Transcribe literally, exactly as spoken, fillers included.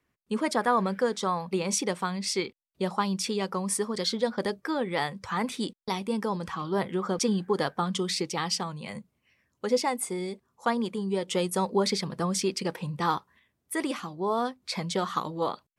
你会找到我们各种联系的方式，也欢迎企业公司或者是任何的个人团体来电跟我们讨论如何进一步的帮助失家少年。我是善慈，欢迎你订阅追踪窝是什么东西这个频道，自立好窝，成就好我。